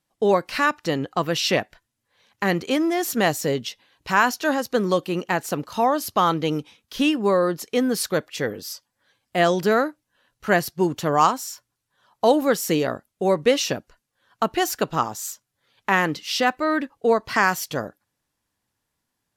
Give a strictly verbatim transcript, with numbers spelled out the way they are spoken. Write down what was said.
or captain of a ship. And in this message, Pastor has been looking at some corresponding key words in the scriptures: elder, presbyteros, overseer or bishop, episkopos, and shepherd or pastor.